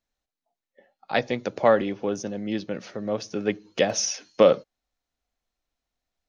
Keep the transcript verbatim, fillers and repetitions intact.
I think the party was an amusement for most of the guests, but